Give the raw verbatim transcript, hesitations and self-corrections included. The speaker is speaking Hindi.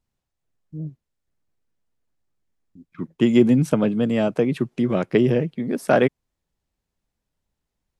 छुट्टी के दिन समझ में नहीं आता कि छुट्टी वाकई है, क्योंकि सारे